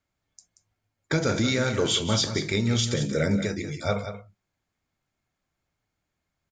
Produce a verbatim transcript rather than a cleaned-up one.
Cada día los más pequeños tendrán que adivinar